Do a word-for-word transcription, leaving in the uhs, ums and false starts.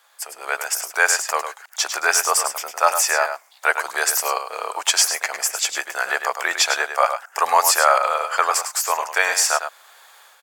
devetnaestog desetog četrdeset osam prezentacija, preko dvjesto uh, učesnika, mislim da će biti jedna lijepa priča, lijepa promocija uh, hrvatskog stolnog tenisa.